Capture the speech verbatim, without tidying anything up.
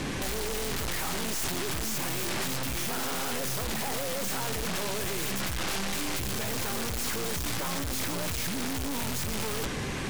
Kannst du sein, schwarz und heiß alle neu. Weil ganz kurz, ganz kurz schmusen wollen.